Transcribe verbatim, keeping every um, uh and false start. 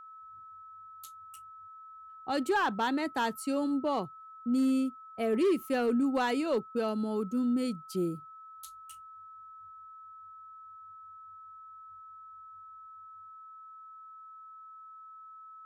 Ọjọ́ àbámẹ́ta tí ó ń bọ̀ ni ẹ̀rí ìfẹ́ Olúwa yóò pé ọmọ ọdún méje.